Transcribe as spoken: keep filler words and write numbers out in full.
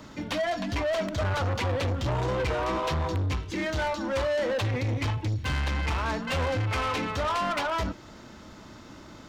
Get your love and hold on till I'm ready. I know I'm gonna